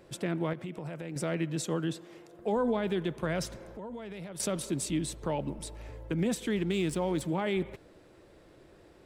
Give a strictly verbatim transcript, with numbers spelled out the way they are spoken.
understand why people have anxiety disorders, or why they're depressed, or why they have substance use problems. The mystery to me is always why